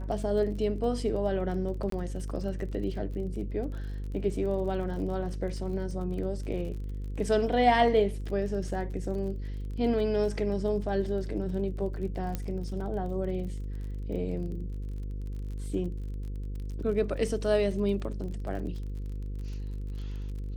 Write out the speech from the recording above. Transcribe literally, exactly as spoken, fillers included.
pasado el tiempo sigo valorando como esas cosas que te dije al principio, de que sigo valorando a las personas o amigos que, que son reales, pues, o sea, que son genuinos, que no son falsos, que no son hipócritas, que no son habladores. Eh, sí, creo que eso todavía es muy importante para mí.